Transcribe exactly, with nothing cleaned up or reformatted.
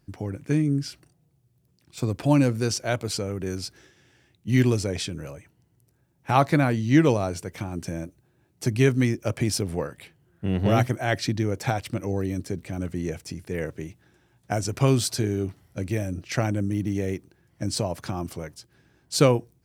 important things. So the point of this episode is utilization, really. How can I utilize the content to give me a piece of work mm-hmm. where I can actually do attachment-oriented kind of E F T therapy, as opposed to, again, trying to mediate and solve conflict. So